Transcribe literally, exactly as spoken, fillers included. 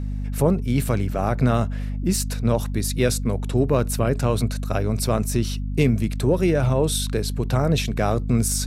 von Evali Wagner ist noch bis ersten Oktober zweitausenddreiundzwanzig im Victoriahaus des Botanischen Gartens